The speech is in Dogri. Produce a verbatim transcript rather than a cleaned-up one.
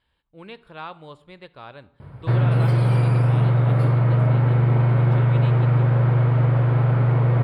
उ'नें खराब मौसमें दे कारण दोहरा रंग